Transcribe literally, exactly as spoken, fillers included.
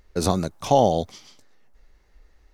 is on the call.